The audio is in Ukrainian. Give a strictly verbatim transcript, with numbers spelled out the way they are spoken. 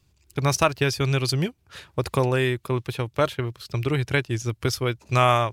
На старті я цього не розумів. От коли, коли почав перший випуск, там другий, третій записувати на